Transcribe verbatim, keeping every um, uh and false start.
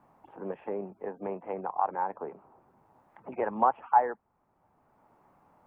so the machine is maintained automatically. You get a much higher